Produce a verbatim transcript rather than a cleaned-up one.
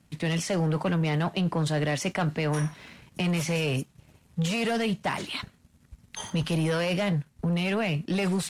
en el segundo colombiano en consagrarse campeón en ese Giro de Italia. Mi querido Egan, un héroe, ¿le gustó?